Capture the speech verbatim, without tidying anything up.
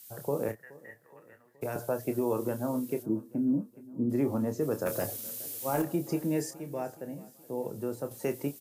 को के आसपास के जो ऑर्गन है उनके फ्रिक्शन में इंजरी होने से बचाता है। वॉल की थिकनेस की बात करें तो जो सबसे थिक